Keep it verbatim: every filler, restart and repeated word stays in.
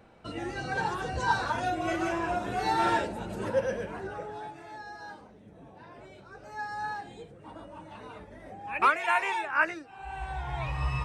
Anil Anil Anil